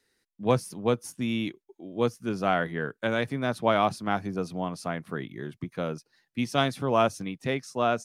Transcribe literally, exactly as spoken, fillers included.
what's what's the what's the desire here? And I think that's why Austin Matthews doesn't want to sign for eight years, because if he signs for less and he takes less,